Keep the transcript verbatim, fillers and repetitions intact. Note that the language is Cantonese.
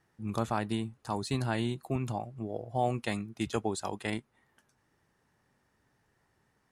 唔該快啲，頭先喺觀塘禾康徑跌左部手機